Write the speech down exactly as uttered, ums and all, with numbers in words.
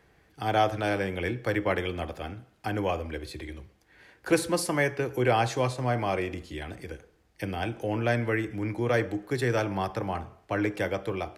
ആരാധനാലയങ്ങളിൽ പരിപാടികൾ നടത്താൻ അനുവാദം ലഭിച്ചിരിക്കുന്നു. ക്രിസ്മസ് സമയത്ത് ഒരു ആശ്വാസമായി മാറിയിരിക്കുകയാണ് ഇത്. എന്നാൽ ഓൺലൈൻ വഴി മുൻകൂറായി ബുക്ക് ചെയ്താൽ മാത്രമാണ് പള്ളിക്കകത്തുള്ള